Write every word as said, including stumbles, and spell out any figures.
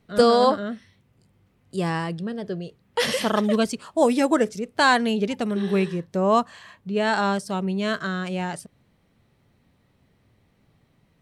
uh-huh. Ya gimana tuh Mi? Serem juga sih. Oh iya gue udah cerita nih. Jadi temen gue gitu, dia uh, suaminya uh, ya